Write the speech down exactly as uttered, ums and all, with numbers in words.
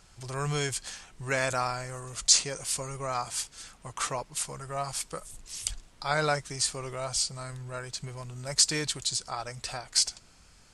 able to remove red eye or rotate a photograph or crop a photograph. But I like these photographs, and I'm ready to move on to the next stage, which is adding text.